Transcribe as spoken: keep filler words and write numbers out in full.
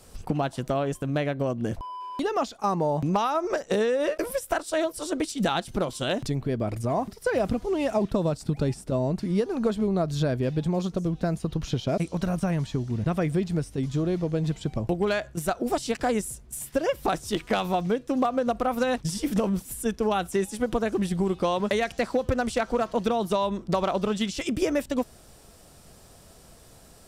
Kumacie to, jestem mega godny. Ile masz ammo? Mam yy, wystarczająco, żeby ci dać, proszę. Dziękuję bardzo. To co, ja proponuję autować tutaj stąd. Jeden gość był na drzewie, być może to był ten, co tu przyszedł. Ej, odradzają się u góry. Dawaj, wyjdźmy z tej dziury, bo będzie przypał. W ogóle zauważ, jaka jest strefa ciekawa. My tu mamy naprawdę dziwną sytuację. Jesteśmy pod jakąś górką. Ej, jak te chłopy nam się akurat odrodzą. Dobra, odrodzili się i bijemy w tego...